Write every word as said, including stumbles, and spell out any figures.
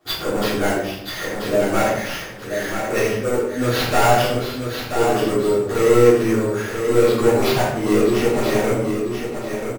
como de la, como de la marca, la marca de los tazos, los tazos, los premios, los globos también, se pasaron bien, se pasaron.